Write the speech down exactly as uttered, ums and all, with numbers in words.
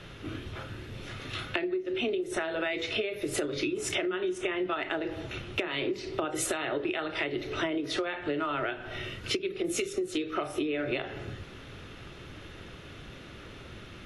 And with the pending sale of aged care facilities, can monies gained by, gained by the sale be allocated to planning throughout Glen Eira to give consistency across the area?